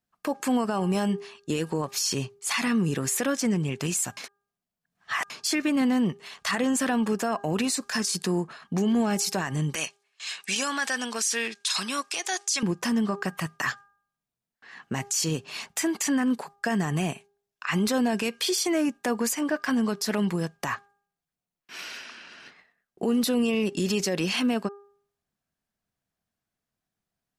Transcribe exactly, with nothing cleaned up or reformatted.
폭풍우가 오면 예고 없이 사람 위로 쓰러지는 일도 있었다. 실비네는 다른 사람보다 어리숙하지도 무모하지도 않은데 위험하다는 것을 전혀 깨닫지 못하는 것 같았다. 마치 튼튼한 곡간 안에 안전하게 피신해 있다고 생각하는 것처럼 보였다. 온종일 이리저리 헤매고